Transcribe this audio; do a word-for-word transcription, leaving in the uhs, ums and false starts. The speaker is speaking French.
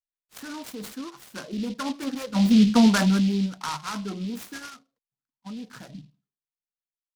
Selon ces sources, il est enterré dans une tombe anonyme à Radomyš, en Ukraine.